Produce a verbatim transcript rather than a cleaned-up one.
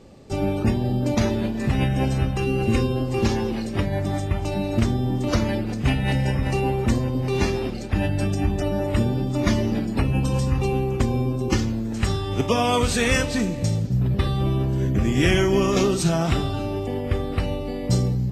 The bar was empty and the air was hot.